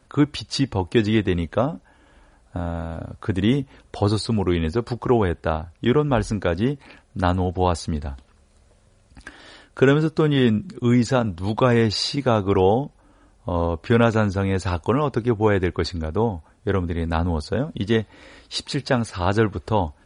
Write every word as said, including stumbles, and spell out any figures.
그 빛이 벗겨지게 되니까 어, 그들이 벗었음으로 인해서 부끄러워했다. 이런 말씀까지 나누어 보았습니다. 그러면서 또 이 의사 누가의 시각으로 어, 변화산성의 사건을 어떻게 보아야 될 것인가도 여러분들이 나누었어요. 이제 십칠 장 사 절부터